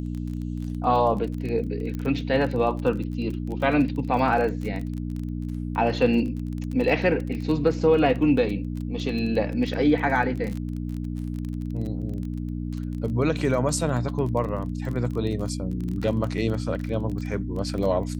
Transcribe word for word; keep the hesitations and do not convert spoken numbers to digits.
اه بت... ب- الكرunch بتاعتها بتبقى اكتر بكتير، وفعلا بتكون طعمها ألذ يعني. علشان من الاخر الصوص بس هو اللي هيكون باين، مش ال... مش اي حاجه عليه تاني. م- م. طب بقول لك ايه، لو مثلا هتاكل بره بتحب تاكل ايه مثلا؟ جنبك ايه مثلا اكل جنبك بتحبه مثلا لو على الفطار؟